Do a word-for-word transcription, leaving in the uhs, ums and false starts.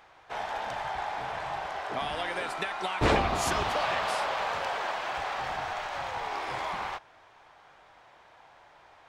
Oh, look at this neck lock and suplex.